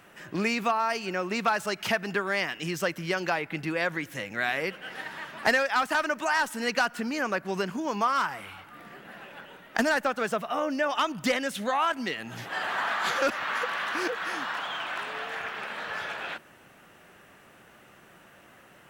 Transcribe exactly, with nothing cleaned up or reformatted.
Levi, you know, Levi's like Kevin Durant. He's like the young guy who can do everything, right? And I was having a blast, and it got to me, and I'm like, well, then who am I? And then I thought to myself, oh, no, I'm Dennis Rodman.